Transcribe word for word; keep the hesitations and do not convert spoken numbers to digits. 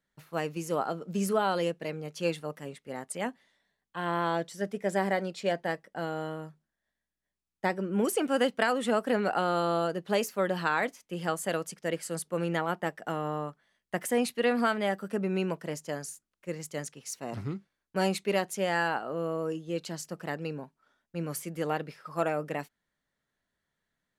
aj vizuál, vizuál je pre mňa tiež veľká inšpirácia. A čo sa týka zahraničia, tak, uh, tak musím povedať pravdu, že okrem uh, The Place for the Heart, tí Helserovci, ktorých som spomínala, tak, uh, tak sa inšpirujem hlavne ako keby mimo kresťans, kresťanských sfér. Uh-huh. Moja inšpirácia uh, je častokrát mimo. Mimo Cyndi Larby choreograf.